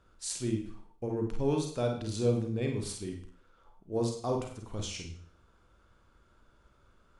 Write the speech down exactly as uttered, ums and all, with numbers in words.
Sleep, or repose that deserved the name of sleep, was out of the question.